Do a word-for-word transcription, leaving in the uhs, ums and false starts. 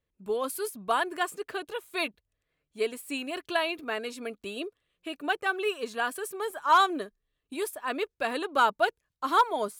بہٕ اوسُس بنٛد گژھنہٕ خٲطرٕ فٹ ییٚلہ سیٖنیر کلاینٛٹ مینجمنٹ ٹیم حکمت عملی اجلاسس منٛز آو نہٕ یُس امہِ پہلہِ باپت اہم اوس۔